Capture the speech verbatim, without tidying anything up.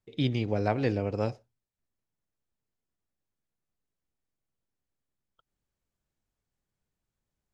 Inigualable, la verdad.